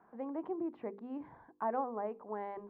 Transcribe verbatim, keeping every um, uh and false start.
I think they can be tricky. I don't like when